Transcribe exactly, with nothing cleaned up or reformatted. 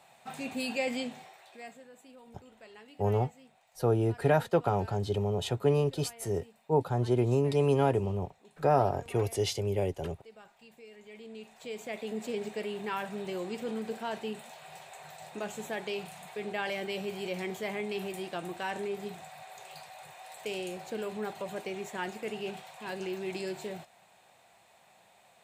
ठीक है जी। もの、そういうクラフト感を感じるもの、職人気質を感じる人間味のあるものが共通して見られたのか。बस साडे पिंड वालियां दे इह जी रहन सहन ने इह जी कामकार ने जी। तो चलो हुण आपां फतेह दी सांझ करिए अगली वीडियो च।